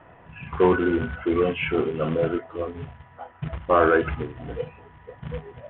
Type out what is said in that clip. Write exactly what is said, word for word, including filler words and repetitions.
Broadly influential in American far-right movements.